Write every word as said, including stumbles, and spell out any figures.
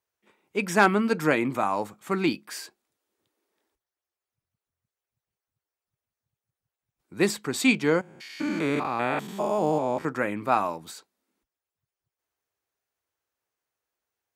Examine the drain valve for leaks. This procedure is for drain valves.